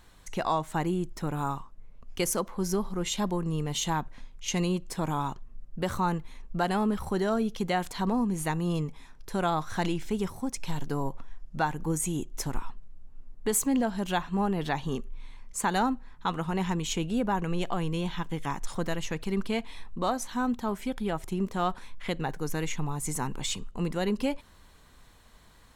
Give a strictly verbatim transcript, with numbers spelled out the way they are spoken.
که آفرید تو را، که صبح و ظهر و شب و نیمه شب شنید تو را. بخوان به نام خدایی که در تمام زمین تو را خلیفه خود کرد و برگزید تو را. بسم الله الرحمن الرحیم. سلام همراهان همیشگی برنامه آینه حقیقت. خدا را شاکریم که باز هم توفیق یافتیم تا خدمتگزار شما عزیزان باشیم. امیدواریم که